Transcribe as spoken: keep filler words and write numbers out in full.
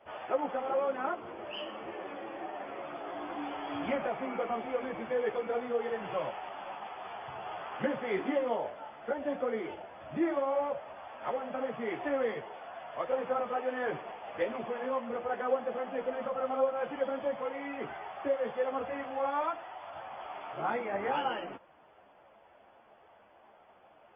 La busca Maradona. Y esta cinco contigo Messi Tevez contra Diego y Lorenzo. Messi, Diego, Francescoli, Diego, aguanta Messi, Tevez, otra vez ahora para Lionel, de lujo en el hombro para que aguante Francescoli, para Maradona, sigue Francescoli, Tevez que la amortigua, ay, ay, ay.